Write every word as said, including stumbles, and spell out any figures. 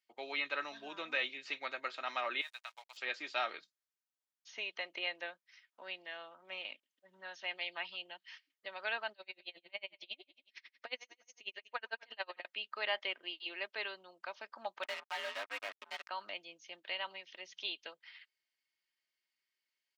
Tampoco voy a entrar en un bus donde hay cincuenta personas malolientes, tampoco soy así, ¿sabes? Sí, te entiendo. Uy, no, me, no sé, me imagino. Yo me acuerdo cuando viví en Medellín, pues sí, recuerdo que la hora pico era terrible, pero nunca fue como por el mal olor, porque al final como Medellín siempre era muy fresquito.